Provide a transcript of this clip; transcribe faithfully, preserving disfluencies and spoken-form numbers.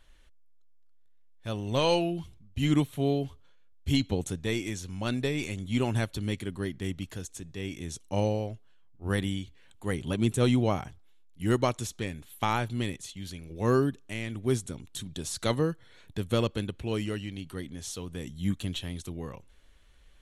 Hello, beautiful people. Today is Monday, and you don't have to make it a great day because today is already great. Let me tell you why. You're about to spend five minutes using word and wisdom to discover, develop, and deploy your unique greatness so that you can change the world.